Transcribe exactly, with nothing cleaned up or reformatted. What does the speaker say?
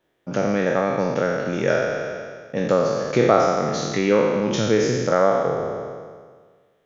me daba con tranquilidad. Entonces, ¿qué pasa con eso? Que yo muchas veces trabajo